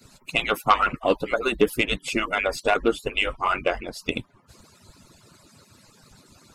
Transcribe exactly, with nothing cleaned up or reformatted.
king of Han, ultimately defeated Chu and established the new Han dynasty.